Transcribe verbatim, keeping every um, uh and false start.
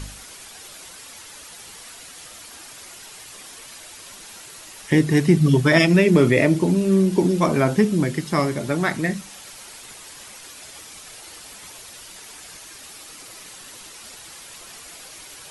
Thế thế thì hợp với em đấy, bởi vì em cũng cũng gọi là thích mấy cái trò cảm giác mạnh đấy.